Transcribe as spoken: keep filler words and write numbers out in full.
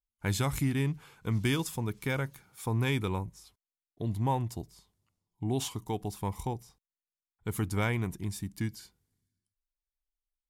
Hij zag hierin een beeld van de kerk van Nederland, ontmanteld, losgekoppeld van God, een verdwijnend instituut.